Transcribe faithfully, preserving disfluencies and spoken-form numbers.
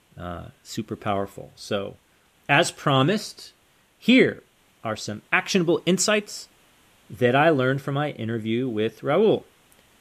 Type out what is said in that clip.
uh, super powerful. So as promised, here are some actionable insights that I learned from my interview with Raul.